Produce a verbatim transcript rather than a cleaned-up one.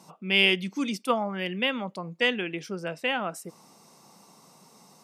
Mais du coup, l'histoire en elle-même, en tant que telle, les choses à faire, c'est